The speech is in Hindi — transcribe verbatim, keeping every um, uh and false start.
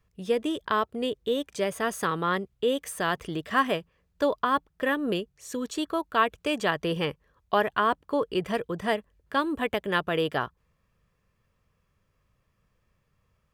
यदि आपने एक जैसा सामान एक साथ लिखा है, तो आप क्रम में सूची को काटते जाते हैं और आपको इधर उधर कम भटकना पड़ेगा।